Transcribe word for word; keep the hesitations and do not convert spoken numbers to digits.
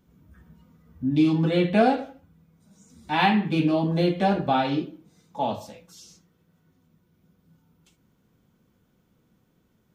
numerator and denominator by cos x.